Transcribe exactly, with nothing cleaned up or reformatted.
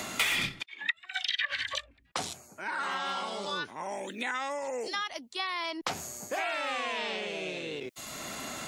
Oh, oh no! Not again! Hey!